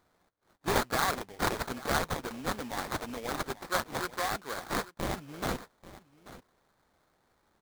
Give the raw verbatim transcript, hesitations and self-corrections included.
This valuable system guides you to minimize the noise that threatens your progress.